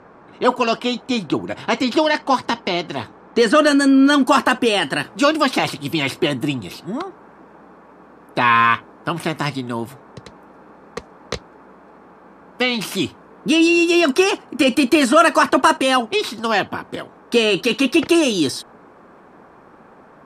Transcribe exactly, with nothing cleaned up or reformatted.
Eu coloquei tesoura. A tesoura corta pedra. Tesoura não corta pedra. De onde você acha que vem as pedrinhas? Hum? Tá, vamos tentar de novo. Pense. E, e, e o quê? Te, te, tesoura corta o papel. Isso não é papel. Que, que, que, que, que é isso?